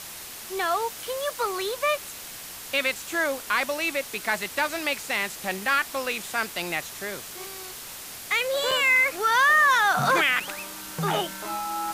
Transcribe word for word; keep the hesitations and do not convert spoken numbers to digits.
No, can you believe it? If it's true, I believe it because it doesn't make sense to not believe something that's true. I'm here! Whoa!